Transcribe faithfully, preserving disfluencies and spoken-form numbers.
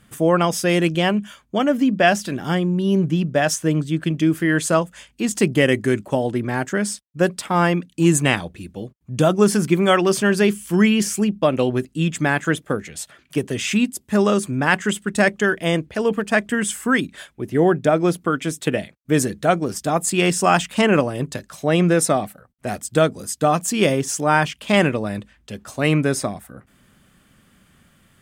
Before, and I'll say it again, one of the best, and I mean the best things you can do for yourself is to get a good quality mattress. The time is now, people. Douglas is giving our listeners a free sleep bundle with each mattress purchase. Get the sheets, pillows, mattress protector, and pillow protectors free with your Douglas purchase today. Visit douglas.ca slash Canadaland to claim this offer. That's douglas.ca slash Canadaland to claim this offer.